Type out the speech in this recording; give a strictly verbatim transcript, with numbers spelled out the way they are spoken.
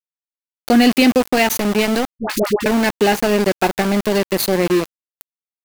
Con el tiempo fue ascendiendo hasta ocupar una plaza del Departamento de Tesorería.